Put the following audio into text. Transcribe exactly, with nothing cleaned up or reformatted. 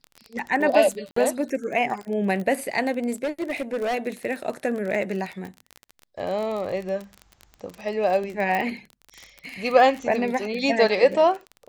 لا انا رقاق بس بالفراخ. بظبط الرقاق عموما، بس انا بالنسبه لي بحب الرقاق بالفراخ اكتر من الرقاق باللحمه. اه ايه ده؟ طب حلو قوي ف... دي بقى انت فانا تبقي تقولي لي بحبها كده. طريقتها